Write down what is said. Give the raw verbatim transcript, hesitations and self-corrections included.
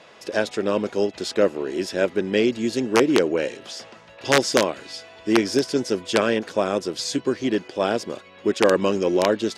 Astronomical discoveries have been made using radio waves. Pulsars, the existence of giant clouds of superheated plasma, which are among the largest